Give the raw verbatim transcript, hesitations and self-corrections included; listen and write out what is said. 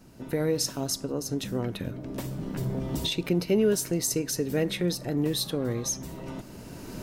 various hospitals in Toronto. She continuously seeks adventures and new stories,